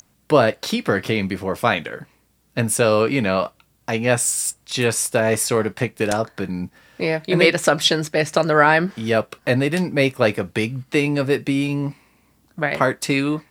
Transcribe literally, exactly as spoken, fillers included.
But Keeper came before Finder. And so, you know, I guess just I sort of picked it up and... Yeah, you and made they, assumptions based on the rhyme. Yep. And they didn't make like a big thing of it being right. part two.